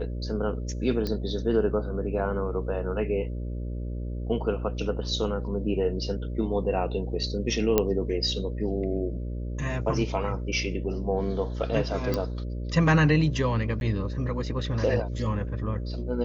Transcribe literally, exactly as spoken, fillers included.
Sembra io per esempio se vedo le cose americane o europee non è che comunque lo faccio da persona, come dire, mi sento più moderato in questo, invece loro vedo che sono più Eh, quasi proprio- fanatici di quel mondo. Fa- è Esatto, vero. esatto. Sembra una religione, capito? Sembra quasi quasi una Sì, esatto. religione per loro. Sembra